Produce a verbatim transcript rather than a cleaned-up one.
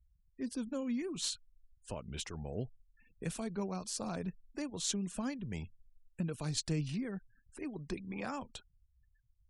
"It's of no use," thought Mister Mole. "If I go outside, they will soon find me, and if I stay here, they will dig me out."